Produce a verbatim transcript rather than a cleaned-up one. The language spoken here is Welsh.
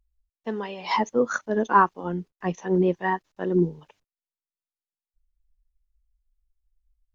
Y mae ei heddwch fel yr afon a'i thangnefedd fel y môr.